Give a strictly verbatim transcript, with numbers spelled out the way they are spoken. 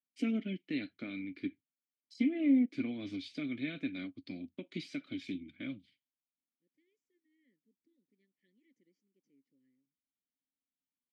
시작을 할 때 약간 그 팀에 들어가서 시작을 해야 되나요? 보통 어떻게 시작할 수 있나요? 아 테니스는 보통 그냥 강의를 들으시는 게 제일 좋아요.